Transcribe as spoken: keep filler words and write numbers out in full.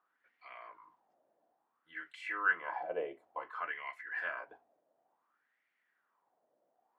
um, you're curing a headache by cutting off your head.